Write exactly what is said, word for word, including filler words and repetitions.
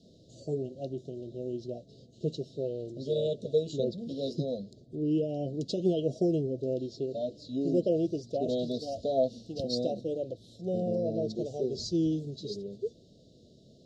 permanent everything in here. He's got picture frames. Is there activations? What are you guys doing? We, uh, we're checking out your hoarding abilities here. That's you. You look underneath his desk. With all this got, stuff. You know, yeah. stuff right on the floor. Mm-hmm. I know it's kind of hard to see. Just...